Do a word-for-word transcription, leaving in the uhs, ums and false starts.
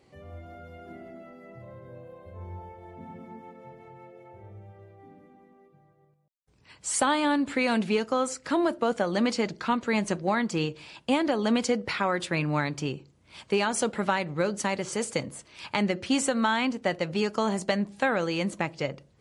Scion pre-owned vehicles come with both a limited comprehensive warranty and a limited powertrain warranty. They also provide roadside assistance and the peace of mind that the vehicle has been thoroughly inspected.